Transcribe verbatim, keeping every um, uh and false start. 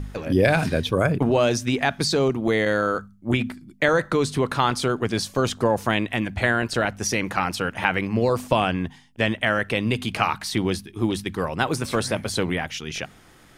Yeah, that's right. Was the episode where we Eric goes to a concert with his first girlfriend, and the parents are at the same concert having more fun than Eric and Nikki Cox, who was who was the girl. And that was the that's first right. episode we actually shot.